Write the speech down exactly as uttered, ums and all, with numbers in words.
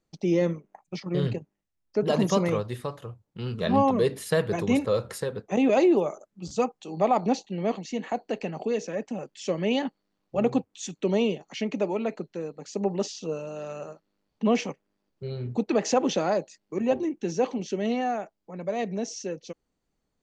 ايام حداشر يوم كده، امم لا دي فترة، تلاتة آلاف وخمسمية. دي فترة امم يعني انت اه. بقيت ثابت بعدين ومستواك ثابت. ايوه ايوه بالظبط، وبلعب ناس تمنمية وخمسين، حتى كان اخويا ساعتها تسعمية وانا كنت ستمية، عشان كده بقول لك كنت بكسبه بلس آه، اتناشر. امم كنت بكسبه ساعات، بيقول لي يا ابني انت ازاي خمسمية وانا بلاعب ناس